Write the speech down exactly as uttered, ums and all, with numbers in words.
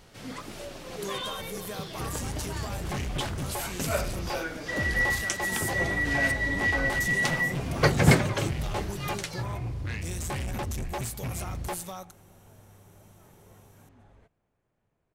Gostosa com os vagos.